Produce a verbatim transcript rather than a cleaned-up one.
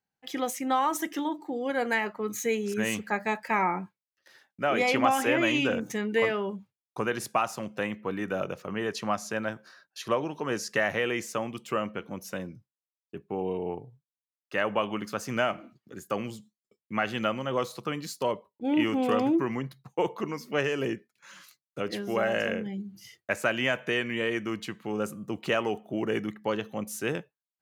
aquilo assim, nossa, que loucura, né, acontecer isso, Sim. kkk. Não, e, e tinha uma cena aí, ainda, entendeu? Quando, quando eles passam um tempo ali da, da família, tinha uma cena, acho que logo no começo, que é a reeleição do Trump acontecendo. Tipo, que é o bagulho que você fala assim, não, eles estão imaginando um negócio totalmente distópico. Uhum. E o Trump, por muito pouco, não foi reeleito. Então, tipo, Exatamente. é essa linha tênue aí do tipo, do que é loucura e do que pode acontecer,